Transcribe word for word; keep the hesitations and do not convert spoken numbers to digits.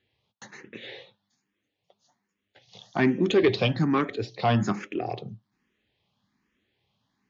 Ein guter Getränkemarkt ist kein Saftladen.